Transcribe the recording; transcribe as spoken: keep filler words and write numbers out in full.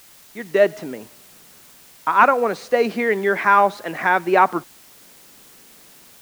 you're dead to me. I don't want to stay here in your house and have the opportunity